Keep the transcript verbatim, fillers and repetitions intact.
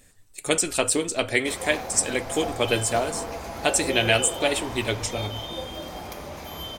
Die Konzentrationsabhängigkeit des Elektronenpotentials hat sich in der Nernst-Gleichung niedergeschlagen.